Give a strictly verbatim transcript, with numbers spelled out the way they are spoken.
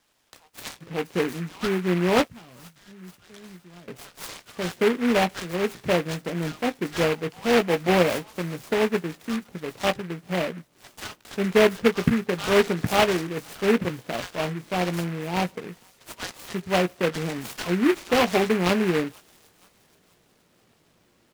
told Satan, "He is in your power, only spare his life." So Satan left the Lord's presence and infected Job with terrible boils from the soles of his feet to the top of his head. When Job took a piece of broken pottery to scrape himself while he sat among the ashes, his wife said to him, "Are you still holding on to your